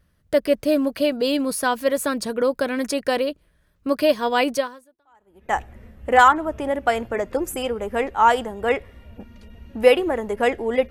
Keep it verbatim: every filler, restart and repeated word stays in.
त किथे मूंखे ॿिए मुसाफ़िर सां झगड़ो करण जे करे मूंखे हवाई जहाज़ பார்வையிட்டார். ராணுவத்தினர் பயன்படுத்தும் சீருடைகள், ஆயுதங்கள், வெடிமருந்துகள் உள்ளிட்ட